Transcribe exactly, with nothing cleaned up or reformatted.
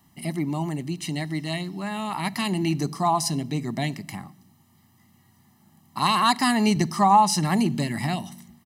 every moment of each and every day, well, I kind of need the cross and a bigger bank account. I, I kind of need the cross and I need better health.